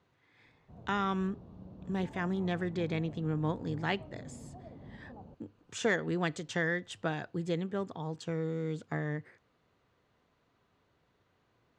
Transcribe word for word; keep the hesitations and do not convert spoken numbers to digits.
Um, my family never did anything remotely like this. Sure, we went to church, but we didn't build altars or